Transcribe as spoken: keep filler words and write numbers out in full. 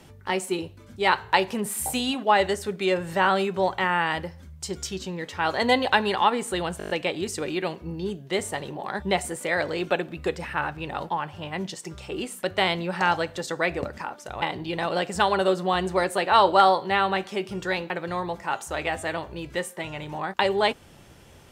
I see. Yeah, I can see why this would be a valuable add to teaching your child. And then, I mean, obviously once they get used to it, you don't need this anymore necessarily, but it'd be good to have, you know, on hand just in case. But then you have like just a regular cup. So, and you know, like it's not one of those ones where it's like, oh, well, now my kid can drink out of a normal cup, so I guess I don't need this thing anymore. I like